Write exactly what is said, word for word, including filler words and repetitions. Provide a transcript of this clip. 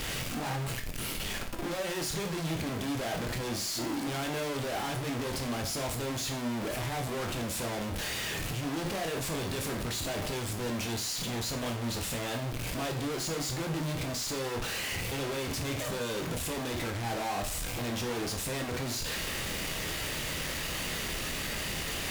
Well, it's good that you can do that because, you know, I know that I've been guilty myself. Those who have worked in film, you look at it from a different perspective than just, you know, someone who's a fan might do it. So it's good that you can still, in a way, take the, the filmmaker hat off and enjoy it as a fan because